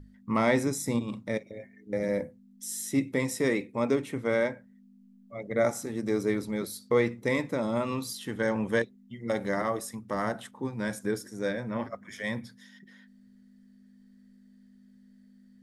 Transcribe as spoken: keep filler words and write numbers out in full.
Mas, assim, é, é, se pense aí, quando eu tiver, com a graça de Deus, aí, os meus oitenta anos, tiver um velhinho legal e simpático, né? Se Deus quiser, não rabugento.